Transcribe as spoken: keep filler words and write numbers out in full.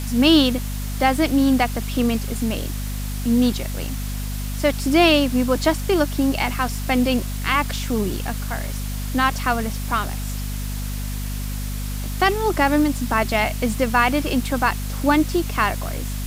is made doesn't mean that the payment is made immediately. So today, we will just be looking at how spending actually occurs, not how it is promised. The federal government's budget is divided into about twenty categories.